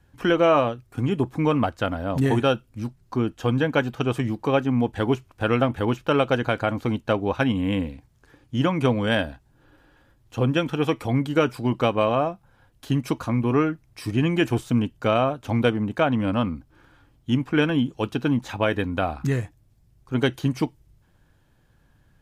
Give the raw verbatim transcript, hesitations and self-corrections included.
인플레가 굉장히 높은 건 맞잖아요. 예. 거기다 육, 그 전쟁까지 터져서 유가가 지금 뭐 백오십, 배럴당 백오십 달러까지 갈 가능성이 있다고 하니 이런 경우에 전쟁 터져서 경기가 죽을까 봐 긴축 강도를 줄이는 게 좋습니까? 정답입니까? 아니면은 인플레는 어쨌든 잡아야 된다. 예. 그러니까 긴축